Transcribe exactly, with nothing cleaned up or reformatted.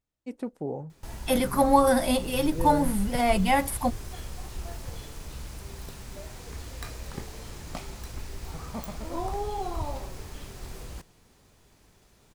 pô. Ele como ele como É. é, Geralt ficou